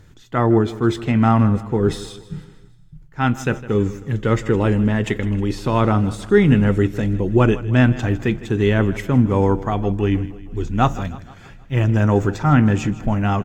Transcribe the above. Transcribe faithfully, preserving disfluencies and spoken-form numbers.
Star Wars first came out, and of course, concept of industrial light and magic, I mean, we saw it on the screen and everything, but what it meant, I think, to the average film goer probably was nothing. And then over time, as you point out,